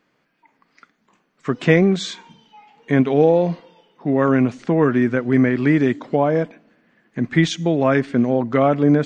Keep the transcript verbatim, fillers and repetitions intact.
For kings and all who are in authority, that we may lead a quiet and peaceable life in all godliness